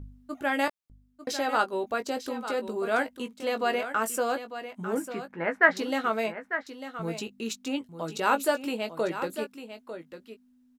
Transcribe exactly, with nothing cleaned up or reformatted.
प्राण्याक कशें वागोवपाचें तुमचें धोरण इतलें बरें आसत म्हूण चिंतलेंच नाशिल्लें हावें. म्हजी इश्टीण अजाप जातली हें कळटकीर.